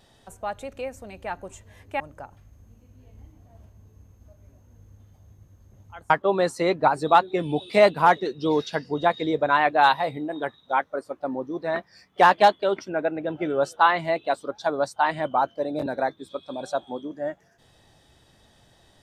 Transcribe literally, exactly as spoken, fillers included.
बातचीत के सुने क्या कुछ क्या उनका। घाटों में से गाजियाबाद के मुख्य घाट जो छठ पूजा के लिए बनाया गया है, हिंडन घाट घाट पर इस वक्त हम मौजूद हैं। क्या क्या कुछ नगर निगम की व्यवस्थाएं हैं, क्या सुरक्षा व्यवस्थाएं हैं, बात करेंगे। नगरायुक्त इस वक्त हमारे साथ मौजूद हैं।